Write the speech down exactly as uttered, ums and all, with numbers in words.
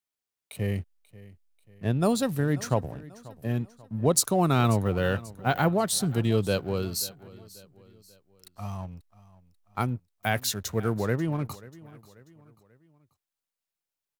Okay. And those are very troubling. And what's going on over there? I, I watched some video that was um on X or Twitter, whatever you want to call it.